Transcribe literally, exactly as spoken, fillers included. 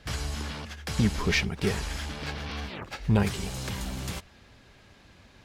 You push him again. ninety.